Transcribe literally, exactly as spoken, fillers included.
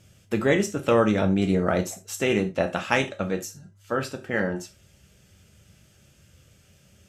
The greatest authority on media rights stated that the height of its first appearance